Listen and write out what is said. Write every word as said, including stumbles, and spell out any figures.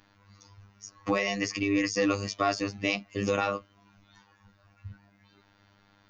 pueden describirse los espacios de Eldorado.